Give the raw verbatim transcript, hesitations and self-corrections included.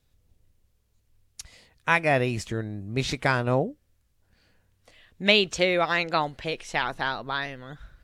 I got Eastern Michigan. Me too. I ain't going to pick South Alabama.